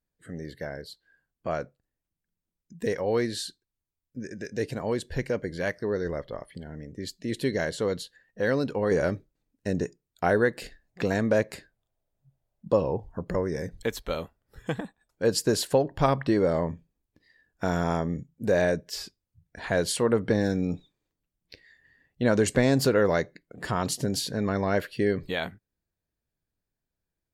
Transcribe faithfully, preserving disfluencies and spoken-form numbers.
from these guys, but they always they can always pick up exactly where they left off. You know what I mean? These these two guys. So it's Erlend Øye and Eirik Glambek Bo or Boye. It's Bo. It's this folk pop duo um, that has sort of been, you know, there's bands that are like constants in my life, Q. Yeah.